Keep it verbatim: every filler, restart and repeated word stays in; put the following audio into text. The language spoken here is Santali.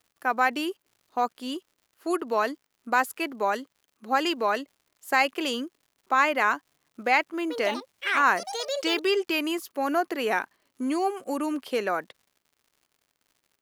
Kabaddi, hockey, football, basketball, volleyball, cycling, ᱯᱟᱭᱨᱟ, ᱵᱮᱰᱢᱤᱱᱴᱚᱱ ᱟᱨ ᱴᱮᱵᱤᱞ ᱴᱮᱱᱤᱥ ᱯᱚᱱᱚᱛ ᱨᱮᱭᱟᱜ ᱧᱩᱢ ᱩᱨᱩᱢ ᱠᱷᱮᱞᱳᱰ ᱾